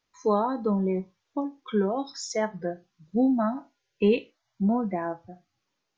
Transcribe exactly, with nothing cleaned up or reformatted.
fois dans le folklore serbe, roumain et moldave.